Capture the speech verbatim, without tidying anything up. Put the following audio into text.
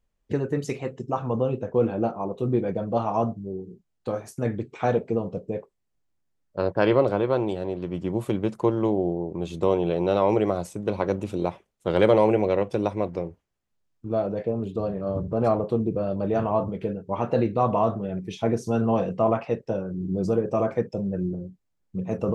كده تمسك حته لحمه ضاني تاكلها، لا على طول بيبقى جنبها عظم، وتحس انك بتحارب كده وانت بتاكل. انا تقريبا غالبا يعني اللي بيجيبوه في البيت كله مش ضاني، لان انا عمري ما حسيت بالحاجات دي في اللحم، فغالبا عمري ما جربت اللحمه الضاني. لا ده كده مش ضاني، اه الضاني على طول بيبقى مليان عظم كده، وحتى بيتباع بعظمه، يعني مفيش حاجه اسمها ان هو يقطع لك حته، الجزار يقطع لك حته من ال... من حته